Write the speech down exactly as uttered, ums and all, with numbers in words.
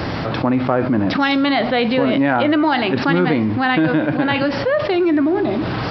twenty-five minutes. twenty minutes I do twenty, it yeah. in the morning. It's twenty moving. minutes when I go when I go surfing in the morning.